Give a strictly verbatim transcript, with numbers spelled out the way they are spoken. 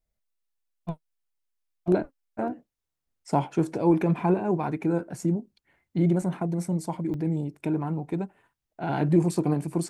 حلقة. صح، شفت اول كام حلقة وبعد كده اسيبه. يجي مثلا حد مثلا صاحبي قدامي يتكلم عنه وكده، آه، اديله فرصة كمان، في فرصة